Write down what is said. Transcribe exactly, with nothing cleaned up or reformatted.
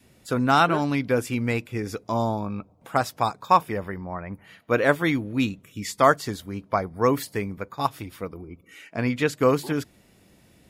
So not only does he make his own press pot coffee every morning, but every week he starts his week by roasting the coffee for the week. And he just goes to his